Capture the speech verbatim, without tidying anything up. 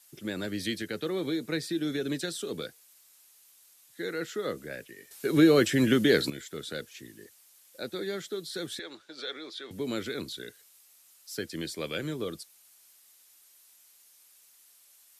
джентльмен, о визите которого вы просили уведомить особо. Хорошо, Гарри. Вы очень любезны, что сообщили. А то я что-то совсем зарылся в бумаженцах. С этими словами лорд